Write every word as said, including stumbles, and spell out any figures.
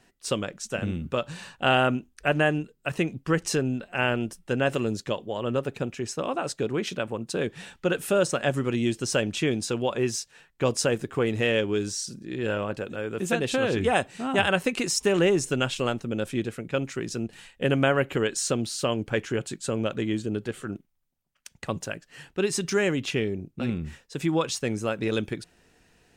some extent. Mm. But um, and then I think Britain and the Netherlands got one, and other countries thought, oh, that's good, we should have one too. But at first, like, everybody used the same tune. So what is God Save the Queen here was, you know, I don't know, the is Finnish. That true? Yeah, oh. yeah, and I think it still is the national anthem in a few different countries. And in America, it's some song, patriotic song that they used in a different context. But it's a dreary tune. Like, mm. So if you watch things like the Olympics,